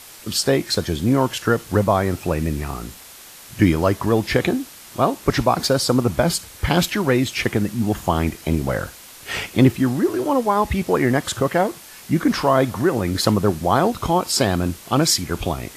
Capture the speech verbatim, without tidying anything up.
of steaks such as New York strip, ribeye, and filet mignon. Do you like grilled chicken? Well, ButcherBox has some of the best pasture-raised chicken that you will find anywhere. And if you really want to wow people at your next cookout, you can try grilling some of their wild-caught salmon on a cedar plank.